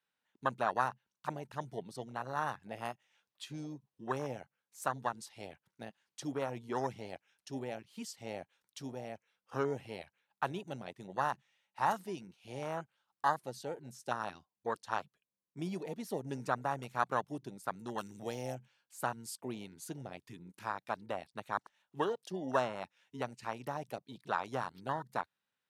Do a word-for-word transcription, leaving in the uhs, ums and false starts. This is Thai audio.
มันแปลว่าทำไมทำผมทรงนั้นล่ะนะฮะ to wear someone's hair นะ to wear your hair to wear his hair to wear her hair อันนี้มันหมายถึงว่า having hair of a certain style or type มีอยู่เอพิโซดหนึ่งจำได้ไหมครับเราพูดถึงสำนวน wear sunscreen ซึ่งหมายถึงทากันแดดนะครับ verb to wear ยังใช้ได้กับอีกหลายอย่างนอกจาก